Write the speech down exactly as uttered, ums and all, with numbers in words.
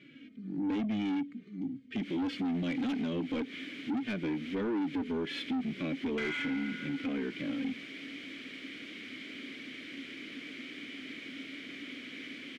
maybe people listening might not know, but we have a very diverse student population in Collier County.